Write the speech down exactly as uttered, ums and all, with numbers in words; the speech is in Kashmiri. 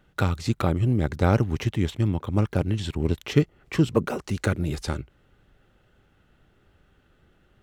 کاغذی کامہ ہُند مقدار وُچھِتھ یۄس مےٚ مکمل کرنٕچ ضرورت چھےٚ ، چھس بہٕ غلطی کرٕنہِ یژھان ۔